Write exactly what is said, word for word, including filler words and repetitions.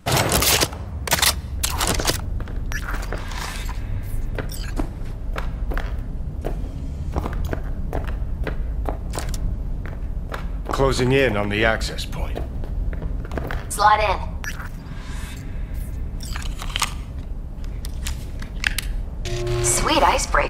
Closing in on the access point. Slide in. Sweet icebreaker.